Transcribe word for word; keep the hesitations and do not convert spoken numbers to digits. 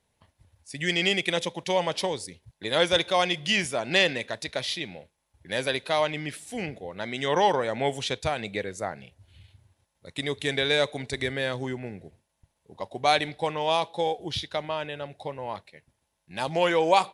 Sijui ni nini kinachokutoa machozi. Linaweza likawa ni giza nene katika shimo. Linaweza likawa ni mifungo na minyororo ya mwovu shetani gerezani. Lakini ukiendelea kumtegemea huyu Mungu, ukakubali mkono wako ushikamane na mkono wake, na moyo wako